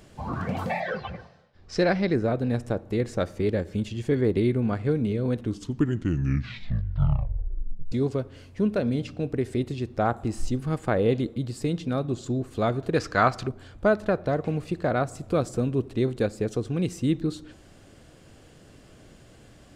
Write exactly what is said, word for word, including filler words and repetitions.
Será realizada nesta terça-feira, vinte de fevereiro, uma reunião entre o superintendente Silva, juntamente com o prefeito de Tapes, Silvio Rafaeli, e de Sentinela do Sul, Flávio Tres Castro, para tratar como ficará a situação do trevo de acesso aos municípios